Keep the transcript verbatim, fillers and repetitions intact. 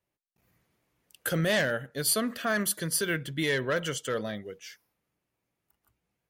Khmer is sometimes considered to be a register language.